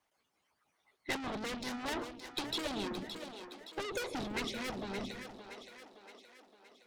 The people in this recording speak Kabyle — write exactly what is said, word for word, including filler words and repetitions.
Ameɣlal inna: Ikka-yi-d, anda-t gma-k Habil?